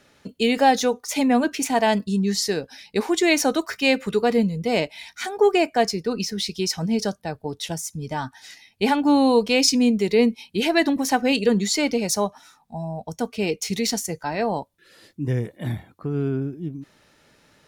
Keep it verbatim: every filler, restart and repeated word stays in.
일가족 세 명을 피살한 이 뉴스, 호주에서도 크게 보도가 됐는데 한국에까지도 이 소식이 전해졌다고 들었습니다. 이 한국의 시민들은 이 해외 동포사회의 이런 뉴스에 대해서 어, 어떻게 들으셨을까요? 네, 그